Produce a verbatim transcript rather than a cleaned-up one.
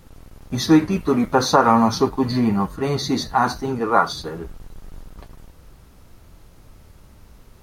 I suoi titoli passarono a suo cugino Francis Hastings Russell.